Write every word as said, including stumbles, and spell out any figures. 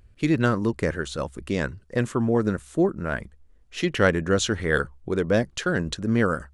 He did not look at herself again, and for more than a fortnight she tried to dress her hair with her back turned to the mirror.